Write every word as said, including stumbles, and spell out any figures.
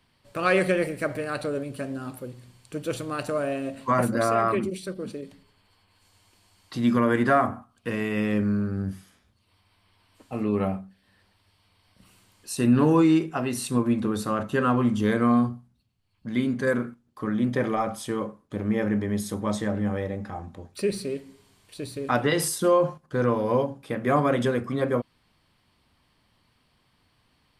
Però io credo che il campionato lo vinca il Napoli. Tutto sommato è, è forse Guarda, anche giusto così. ti dico la verità. ehm, allora, se noi avessimo vinto questa partita Napoli-Genoa, l'Inter con l'Inter-Lazio per me avrebbe messo quasi la primavera in campo. Sì, sì, sì, sì. Adesso però che abbiamo pareggiato e quindi abbiamo